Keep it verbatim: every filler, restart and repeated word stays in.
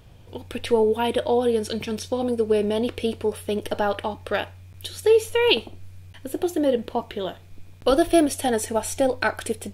opera to a wider audience and transforming the way many people think about opera. Just these three. I suppose they made him popular. Other famous tenors who are still active today